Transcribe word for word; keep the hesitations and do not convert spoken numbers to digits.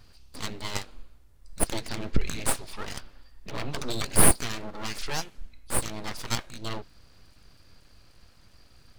and uh, it's going to come in pretty useful for you. Now, I'm not going to let this stand all the way through, so enough for that, you know.